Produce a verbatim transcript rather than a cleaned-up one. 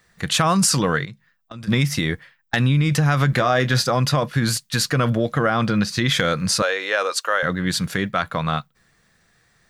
a chancellery underneath you, and you need to have a guy just on top who's just going to walk around in a t-shirt and say, yeah, that's great, I'll give you some feedback on that.